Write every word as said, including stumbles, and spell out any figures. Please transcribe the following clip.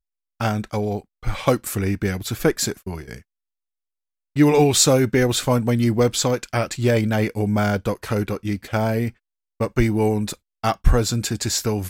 and I will hopefully be able to fix it for you. You will also be able to find my new website at yay nay or mad dot co dot uk, but be warned, at present it is still